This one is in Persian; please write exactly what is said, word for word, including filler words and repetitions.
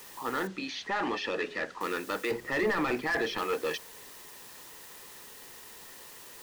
آنان بیشتر مشارکت کنند و بهترین عملکردشان را داشته